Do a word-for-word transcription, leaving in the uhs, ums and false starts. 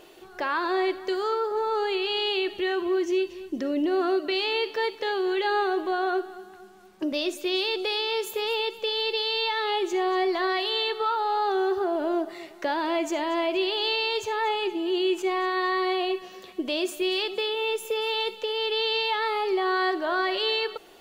का तो होए प्रभु जी दोनों बेकत उड़ाब, देशे देशे तेरे जलाइब, काजारे झरी जाए, देशे देशे तेरे लगाइब,